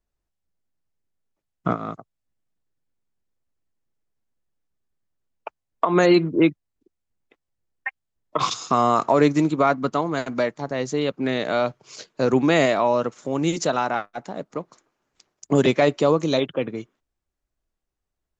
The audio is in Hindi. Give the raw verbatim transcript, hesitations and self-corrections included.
हाँ। अब मैं एक एक हाँ, और एक दिन की बात बताऊं, मैं बैठा था ऐसे ही अपने रूम में और फोन ही चला रहा था अप्रोक्स, और एकाएक क्या हुआ कि लाइट कट गई।